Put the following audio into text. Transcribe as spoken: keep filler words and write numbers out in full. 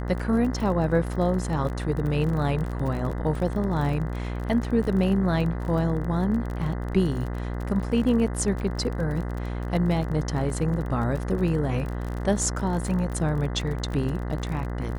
The current, however, flows out through the main line coil over the line and through the main line coil one at B, completing its circuit to earth and magnetizing the bar of the relay, thus causing its armature to be attracted.